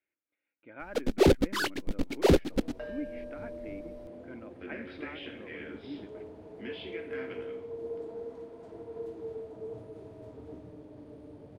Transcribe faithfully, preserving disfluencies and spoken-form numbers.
Gerade Überschwemmungen oder Rutsch durch Starkregen können auf Einschlag oder Michigan Avenue.